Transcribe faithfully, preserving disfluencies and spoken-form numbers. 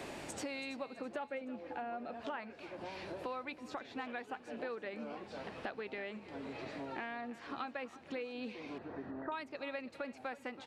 to what we call dubbing um, a plank for a reconstruction Anglo-Saxon building that we're doing, and I'm basically trying to get rid of any twenty-first century